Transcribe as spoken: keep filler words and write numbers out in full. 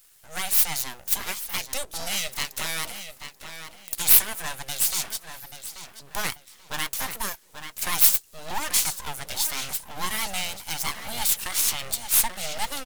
racism. So I, I do believe that God is sovereign over these things. But when I talk about Christ's lordship over these things, what I mean is that we as Christians should be living